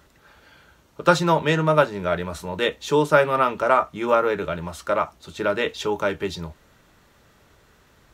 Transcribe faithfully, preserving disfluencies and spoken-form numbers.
私のメールマガジンがありますので、詳細の欄から ユーアールエル がありますから、そちらで紹介ページの